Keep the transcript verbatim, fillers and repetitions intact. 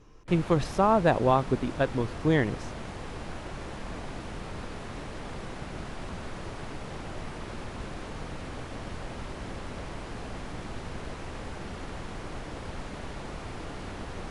He foresaw that walk with the utmost clearness.